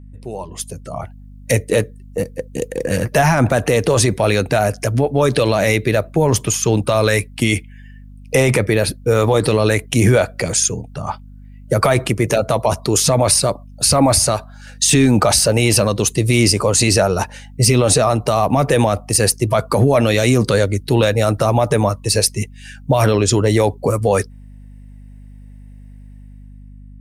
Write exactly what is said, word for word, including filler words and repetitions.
puolustetaan. Et, et, et, et, tähän pätee tosi paljon tämä, että voitolla ei pidä puolustussuuntaa leikkiä, eikä pidä voitolla leikkiä hyökkäyssuuntaa. Ja kaikki pitää tapahtua samassa, samassa synkassa niin sanotusti viisikon sisällä, niin silloin se antaa matemaattisesti, vaikka huonoja iltojakin tulee, niin antaa matemaattisesti mahdollisuuden joukkueen voittaa.